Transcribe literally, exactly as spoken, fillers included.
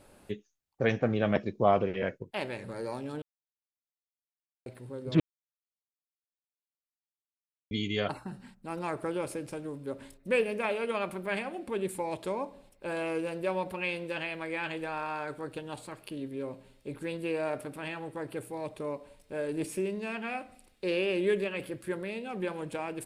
trentamila metri quadri, ecco. Eh beh, quello non... Ecco, quello... Nvidia. No, no, quello senza dubbio. Bene, dai, allora prepariamo un po' di foto, eh, le andiamo a prendere magari da qualche nostro archivio e quindi eh, prepariamo qualche foto eh, di Sinner e io direi che più o meno abbiamo già